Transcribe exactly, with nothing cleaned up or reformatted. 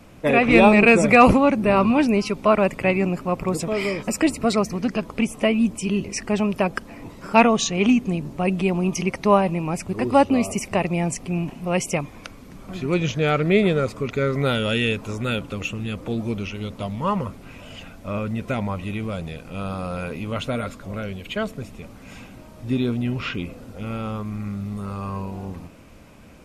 Откровенный разговор, да. Можно еще пару откровенных вопросов? Да, а скажите, пожалуйста, вот вы как представитель, скажем так, хорошей, элитной богемы, интеллектуальной Москвы, как вы относитесь к армянским властям? Сегодняшняя Армения, насколько я знаю, а я это знаю, потому что у меня полгода живет там мама, не там, а в Ереване, и в Аштаракском районе в частности, в деревне Уши.